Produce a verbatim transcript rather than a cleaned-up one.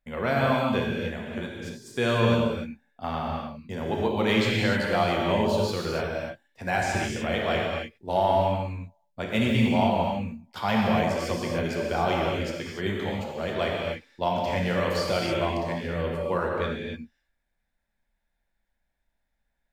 around and, you know, could it sit still? And, um, you know, what, what Asian parents value most is sort of that tenacity, right? Like, like long, like anything long time-wise is something that is of value, at least the Korean culture, right? Like, like long tenure of study, long tenure of work, and, and